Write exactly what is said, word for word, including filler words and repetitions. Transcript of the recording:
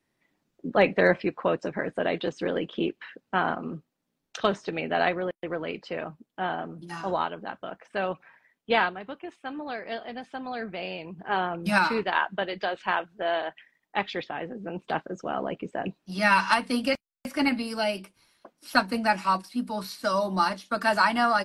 like there are a few quotes of hers that I just really keep um, close to me that I really relate to um, yeah. a lot of that book. So yeah, my book is similar in a similar vein um, yeah. to that, but it does have the exercises and stuff as well, like you said. Yeah, I think it's going to be like something that helps people so much, because I know like